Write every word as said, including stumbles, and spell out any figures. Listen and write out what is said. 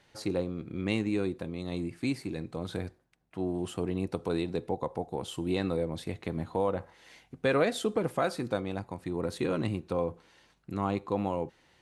fácil, hay medio y también hay difícil, entonces tu sobrinito puede ir de poco a poco subiendo, digamos, si es que mejora. Pero es súper fácil también las configuraciones y todo. No hay como